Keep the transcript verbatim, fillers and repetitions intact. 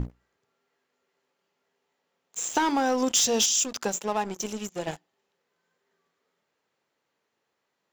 Самая лучшая шутка словами телевизора.